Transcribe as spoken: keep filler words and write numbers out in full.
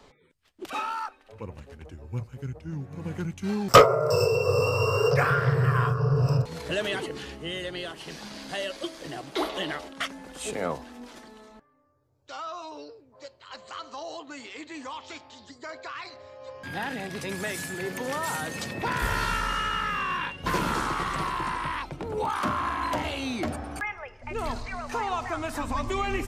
What am I gonna do? What am I gonna do? What am I gonna do? Let me ask him. Let me ask him. Hail up and up and up. Chill. Oh, that's all the idiotic guy. That anything makes me blush. Why? No, call off the missiles. I'll do anything.